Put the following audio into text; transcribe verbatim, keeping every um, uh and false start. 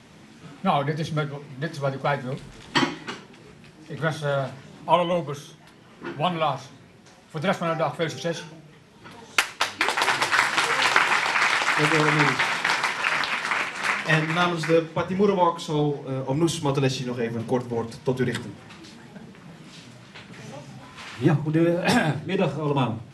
Nou, dit is, met, dit is wat ik kwijt wil. Ik wens uh, alle lopers, wandelaars, voor de rest van de dag veel succes. En namens de Parti Moerawak zal uh, Omnoes Matalessi nog even een kort woord tot u richten. Ja, goedemiddag allemaal.